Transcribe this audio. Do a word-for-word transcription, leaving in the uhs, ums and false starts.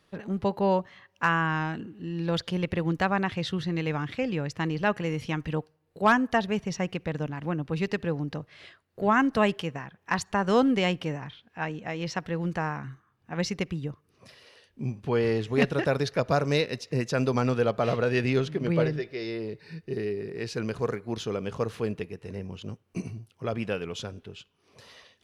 un poco a los que le preguntaban a Jesús en el Evangelio, Estanislao, que le decían, pero ¿cuántas veces hay que perdonar? Bueno, pues yo te pregunto, ¿cuánto hay que dar? ¿Hasta dónde hay que dar? Hay, hay esa pregunta, a ver si te pillo. Pues voy a tratar de escaparme echando mano de la palabra de Dios, que me Bien. parece que eh, es el mejor recurso, la mejor fuente que tenemos, ¿no? O la vida de los santos.